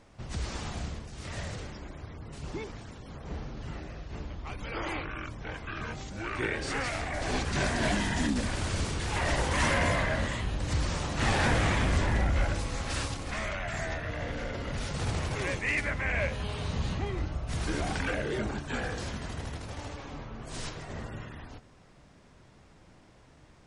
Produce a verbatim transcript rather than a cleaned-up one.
¿Qué es esto? ¡Revíveme!